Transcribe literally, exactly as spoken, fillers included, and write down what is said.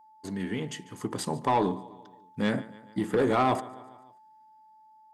dois mil e vinte, eu fui para São Paulo, né? E foi legal.